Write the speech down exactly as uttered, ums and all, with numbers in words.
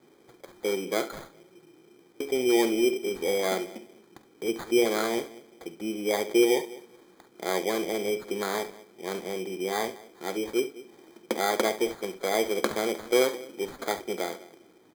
thirty bucks. The thing you want to need is a um, H D M I, a D V I cable, uh, one end H D M I, one end D V I, obviously. Uh, I got this from Fry's Electronics Store. This cost me about